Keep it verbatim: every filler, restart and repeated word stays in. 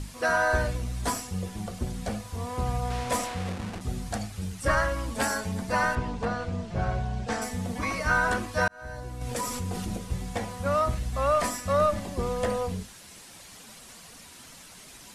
Dun, dun, dun, dun, dun, dun, dun. We are done. Oh, oh, oh, oh.